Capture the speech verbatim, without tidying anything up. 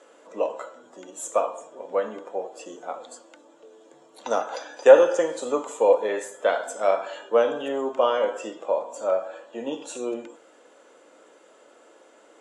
block the spout when you pour tea out. Now, the other thing to look for is that uh, when you buy a teapot, uh, you need to